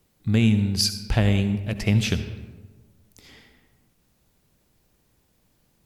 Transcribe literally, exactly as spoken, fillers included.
means paying attention.